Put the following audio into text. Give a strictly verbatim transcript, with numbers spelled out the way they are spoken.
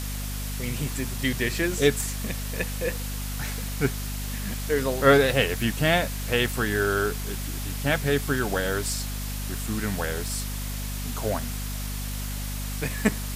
we need to do dishes. It's there's a or, hey, if you can't pay for your if you can't pay for your wares, your food and wares, in coin.